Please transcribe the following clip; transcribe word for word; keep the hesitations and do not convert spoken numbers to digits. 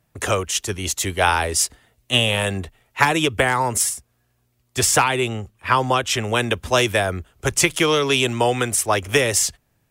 coach to these two guys? And how do you balance deciding how much and when to play them, particularly in moments like this